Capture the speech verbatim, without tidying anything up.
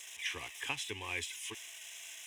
truck customized for